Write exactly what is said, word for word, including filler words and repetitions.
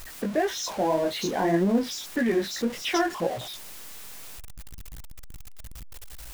The best quality iron was produced with charcoal.